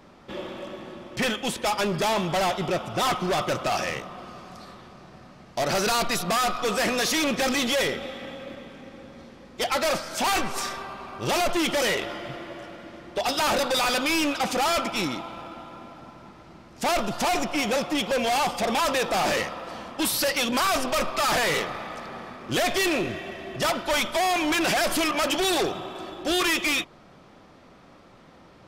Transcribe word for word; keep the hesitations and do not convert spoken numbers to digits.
फिर उसका अंजाम बड़ा इबरतनाक हुआ करता है। और हजरात इस बात को ज़हन नशीन कर लीजिए कि अगर फर्द गलती करे तो अल्लाह रब्बुल आलमीन अफराद की फर्द फर्द की गलती को मुआफ फरमा देता है, उससे इग़माज़ बरतता है। लेकिन जब कोई कौम मिन हैसुल मजबूर पूरी की